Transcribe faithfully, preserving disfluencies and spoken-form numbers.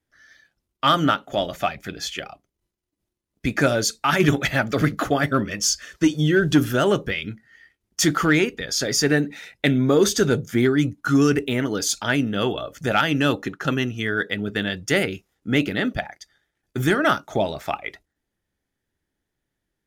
I'm not qualified for this job because I don't have the requirements that you're developing to create this. I said, and and most of the very good analysts I know of that I know could come in here and within a day make an impact, they're not qualified.